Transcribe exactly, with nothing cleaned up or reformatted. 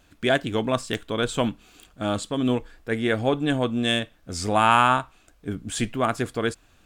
piatich oblastiach, ktoré som spomenul, tak je hodne, hodne zlá situácia, v ktorej